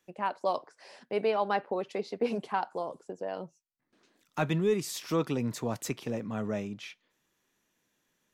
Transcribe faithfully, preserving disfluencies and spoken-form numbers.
in caps locks. Maybe all my poetry should be in cap locks as well. I've been really struggling to articulate my rage.